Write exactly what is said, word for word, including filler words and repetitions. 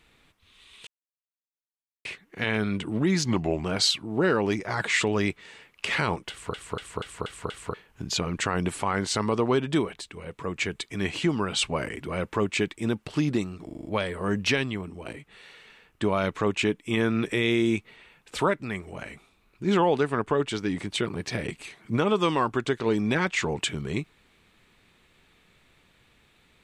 and reasonableness rarely actually count for, for, for, for, for, for. And so I'm trying to find some other way to do it. Do I approach it in a humorous way? Do I approach it in a pleading way or a genuine way? Do I approach it in a threatening way? These are all different approaches that you can certainly take. None of them are particularly natural to me.